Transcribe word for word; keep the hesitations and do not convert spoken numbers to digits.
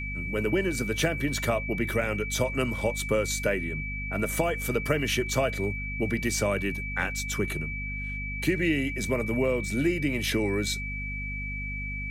when the winners of the Champions Cup will be crowned at Tottenham Hotspur Stadium, and the fight for the Premiership title will be decided at Twickenham. Q B E is one of the world's leading insurers